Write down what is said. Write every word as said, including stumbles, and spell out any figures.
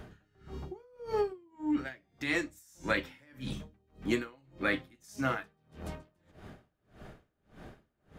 woo, like dense, like heavy, you know, like it's not,